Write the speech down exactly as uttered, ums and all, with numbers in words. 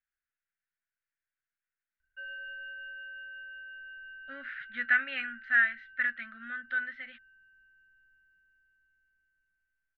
Uf, yo también, ¿sabes? Pero tengo un montón de series.